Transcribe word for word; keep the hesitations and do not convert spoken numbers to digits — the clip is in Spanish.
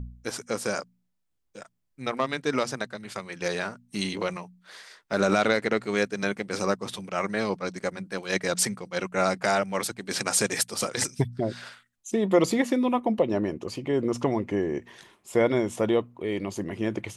Es- o sea, normalmente lo hacen acá en mi familia ya, y bueno, a la larga creo que voy a tener que empezar a acostumbrarme o prácticamente voy a quedar sin comer cada, cada almuerzo que empiecen a hacer esto, ¿sabes? Sí, pero sigue siendo un acompañamiento, así que no es como que sea necesario, eh, no sé, imagínate que